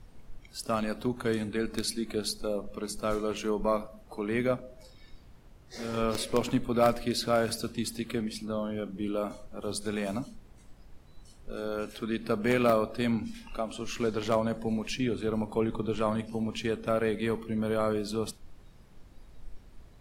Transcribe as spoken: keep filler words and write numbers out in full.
stanja tukaj in del te slike sta predstavila že oba kolega. Splošni podatki izhajajo iz statistike, mislim, da je bila razdeljena. Tudi tabela o tem, kam so šle državne pomoči oziroma koliko državnih pomoči je ta regija v primerjavi z